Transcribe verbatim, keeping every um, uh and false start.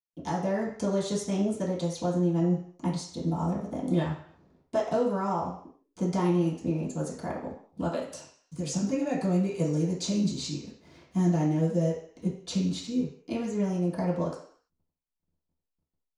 other delicious things that it just wasn't even, I just didn't bother with it. Yeah. But overall, the dining experience was incredible. Love it. There's something about going to Italy that changes you. And I know that it changed you. It was really an incredible experience.